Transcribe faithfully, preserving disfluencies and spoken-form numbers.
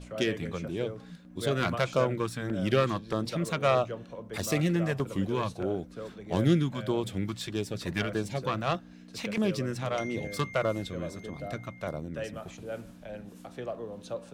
된 건데요. 우선은 안타까운 것은 이러한 어떤 참사가 발생했는데도 불구하고 어느 누구도 정부 측에서 제대로 된 사과나 책임을 지는 사람이 없었다라는 점에서 좀 안타깝다라는 말씀입니다.